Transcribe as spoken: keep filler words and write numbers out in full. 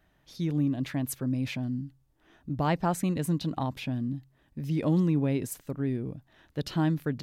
healing and transformation. Bypassing isn't an option. The only way is through. The time for